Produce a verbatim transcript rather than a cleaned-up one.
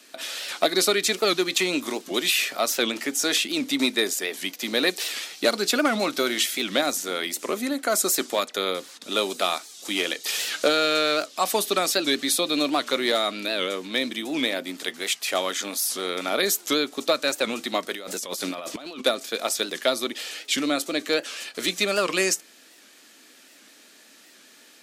Agresorii circulă de obicei în grupuri, astfel încât să-și intimideze victimele, iar de cele mai multe ori își filmează isprăvile ca să se poată lăuda cu ele. A fost un astfel de episod în urma căruia membrii uneia dintre găști au ajuns în arest. Cu toate astea, în ultima perioadă s-au semnalat mai multe astfel de cazuri și lumea spune că victimelor le este